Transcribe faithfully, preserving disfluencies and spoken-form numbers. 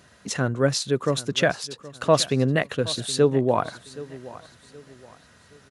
His hand rested across the chest, clasping a necklace of silver wire.